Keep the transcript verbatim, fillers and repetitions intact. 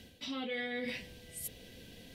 Potter